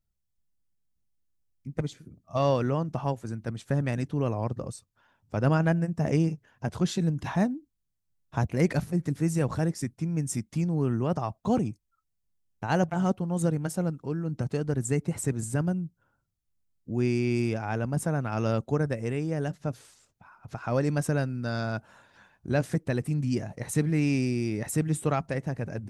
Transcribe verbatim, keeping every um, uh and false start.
انت مش اه اللي هو انت حافظ، انت مش فاهم يعني ايه طول ولا عرض اصلا. فده معناه ان انت ايه، هتخش الامتحان هتلاقيك قفلت الفيزياء وخارج ستين من ستين والواد عبقري. تعالى بقى هاته نظري مثلا، قول له انت هتقدر ازاي تحسب الزمن، وعلى مثلا على كرة دائرية لفة في في حوالي مثلا آه، لفة ثلاثين دقيقة، احسب لي احسب لي السرعة بتاعتها كانت قد